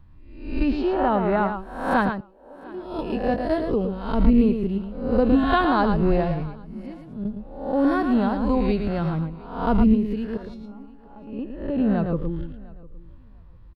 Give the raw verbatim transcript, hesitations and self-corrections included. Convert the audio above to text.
ਪਿਛੇ ਦਾ ਵਿਆਹ ਸਾਨੂੰ ਇਕੱਤਰ ਅਭਿਨੇਤਰੀ ਬਬੀਤਾ ਨਾਲ ਹੋਇਆ ਹੈ। ਉਹਨਾਂ ਦੀਆਂ ਦੋ ਬੇਟੀਆਂ ਹਨ, ਅਭਿਨੇਤਰੀ ਕਰੀਨਾ ਕਪੂਰ